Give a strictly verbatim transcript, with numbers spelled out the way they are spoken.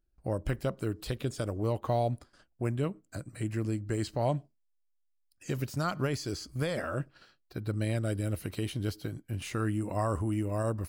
or picked up their tickets at a will call window at Major League Baseball. If it's not racist there to demand identification just to ensure you are who you are